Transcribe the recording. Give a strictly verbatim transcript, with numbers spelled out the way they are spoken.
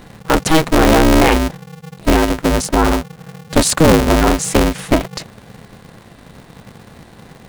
I'll take my young men," he added with a smile, "to school when I see fit."